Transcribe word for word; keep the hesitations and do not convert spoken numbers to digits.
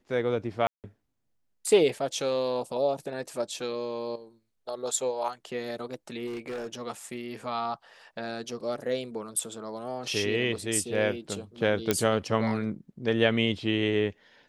Te cosa ti fai? Sì, faccio Fortnite, faccio, non lo so, anche Rocket League, gioco a FIFA, eh, gioco a Rainbow, non so se lo conosci, Sì, Rainbow Six sì, certo, Siege, certo, c'ho, bellissimo, c'ho gioco anche. un- degli amici